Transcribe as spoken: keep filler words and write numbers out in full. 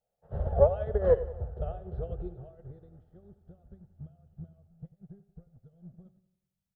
Friday, time talking, hard hitting, show stopping, smash mouth, Kansas Red Zone football.